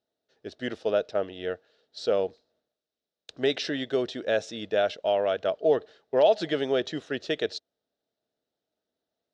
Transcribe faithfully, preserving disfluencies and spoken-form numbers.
It's beautiful that time of year. So make sure you go to S E R I dot org. We're also giving away two free tickets